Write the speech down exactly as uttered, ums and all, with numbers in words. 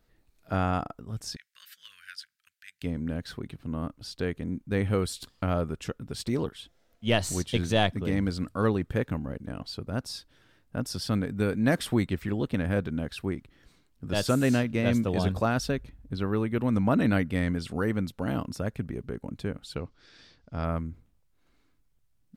Uh, let's see. Buffalo has a big game next week, if I'm not mistaken. They host uh, the tr- the Steelers. Yes, which exactly. Is, the game is an early pick'em right now, so that's that's the Sunday. The next week, if you're looking ahead to next week, the that's, Sunday night game is one. a classic, is a really good one. The Monday night game is Ravens Browns. That could be a big one too. So, um,